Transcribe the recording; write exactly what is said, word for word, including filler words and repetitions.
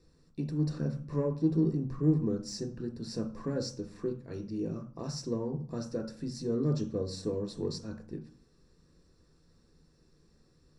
It would have brought little improvement simply to suppress the freak idea as long as that physiological source was active.